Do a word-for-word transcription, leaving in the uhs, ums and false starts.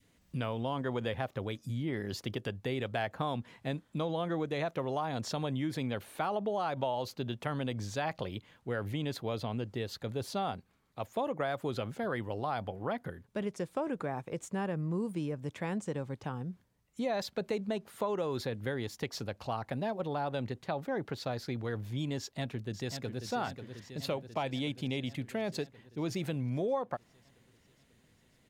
No longer would they have to wait years to get the data back home, and no longer would they have to rely on someone using their fallible eyeballs to determine exactly where Venus was on the disk of the sun. A photograph was a very reliable record. But it's a photograph. It's not a movie of the transit over time. Yes, but they'd make photos at various ticks of the clock, and that would allow them to tell very precisely where Venus entered the disk of the sun. And so by the eighteen eighty-two transit, there was even more...